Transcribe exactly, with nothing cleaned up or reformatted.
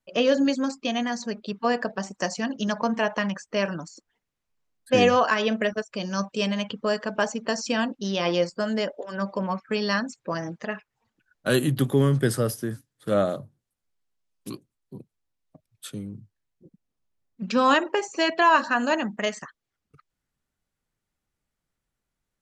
Ellos mismos tienen a su equipo de capacitación y no contratan externos, Sí, pero hay empresas que no tienen equipo de capacitación y ahí es donde uno como freelance puede entrar. ah, ¿y tú cómo empezaste? O sea, sí, Yo empecé trabajando en empresa.